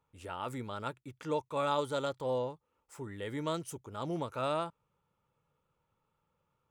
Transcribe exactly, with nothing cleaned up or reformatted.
ह्या विमानाक इतलो कळाव जाला तो, फुडलें विमान चुकना मूं म्हाका?